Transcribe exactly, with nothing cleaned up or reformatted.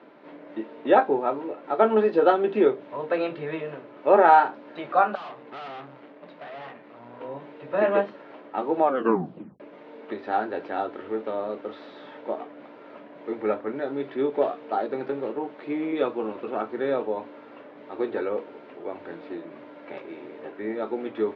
Ya aku, aku akan mesti jatah video. Oh, pengen dhewe ngono. Ora, dikon to. Heeh. Dibayar. Oh, dibayar, Mas. Aku mau bisa jajal terus to, terus kok ping bola-bali video kok tak hitung-hitung kok rugi aku no. Terus akhirnya apa? Aku njaluk uang bensin. Kayak dadi aku video